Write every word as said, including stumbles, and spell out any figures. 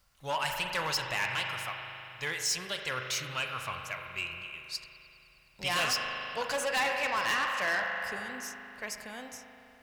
Well, I think there was a bad microphone. There, it seemed like there were two microphones that were being used. Because yeah. Well, because the guy who came on after, Coons, Chris Coons,